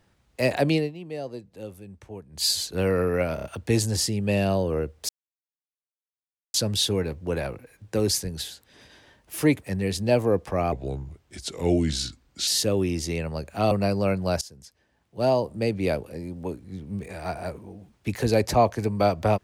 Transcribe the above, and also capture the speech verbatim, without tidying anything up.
I mean, an email that of importance, or uh, a business email, or some sort of whatever. Those things freak, and there's never a problem. It's always so easy, and I'm like, oh, and I learn lessons. Well, maybe I, I because I talk to them about, about